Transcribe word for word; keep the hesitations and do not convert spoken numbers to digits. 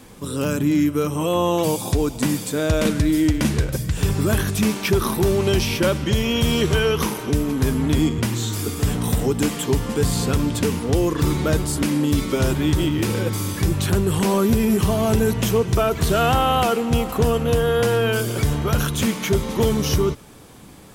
غریبه ها خودی تری وقتی که خونه شبیه خونه نیست، خودتو به سمت غربت میبری، تنهایی حال تو بدتر میکنه وقتی که گم شد.